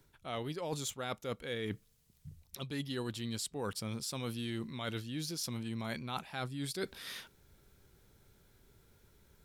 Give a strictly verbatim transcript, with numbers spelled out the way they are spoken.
Uh, we all just wrapped up a a big year with Genius Sports, and some of you might have used it, some of you might not have used it.